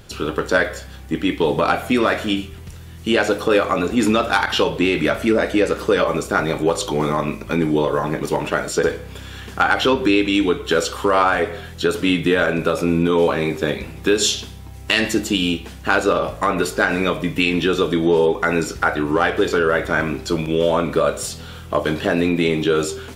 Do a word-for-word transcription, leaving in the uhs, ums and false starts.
to protect the people. But I feel like he he has a clear understanding. He's not an actual baby. I feel like he has a clear understanding of what's going on in the world around him, is what I'm trying to say. An actual baby would just cry, just be there and doesn't know anything. This entity has a understanding of the dangers of the world and is at the right place at the right time to warn Guts of impending dangers,